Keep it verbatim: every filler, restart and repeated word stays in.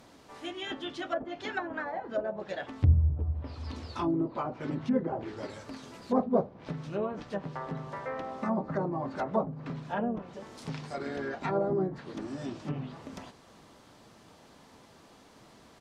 फेरि यो जुठे बच्चे के माग्न आयो झोला बोकेर आउनु पाएन के गाली गरे बस बस नमस्कार नमस्कार नमस्कार बस आराम हुन्छ अरे आरामै छु नि